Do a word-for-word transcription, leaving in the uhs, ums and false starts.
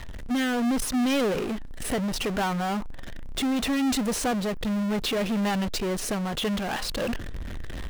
"Now, Miss Maylie," said Mister Brownlow, "to return to the subject in which your humanity is so much interested.